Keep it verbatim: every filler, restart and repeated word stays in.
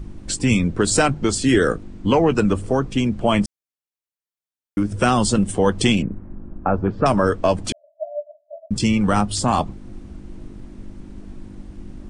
sixteen percent this year, lower than the fourteen point two thousand fourteen. As the summer of twenty seventeen wraps up,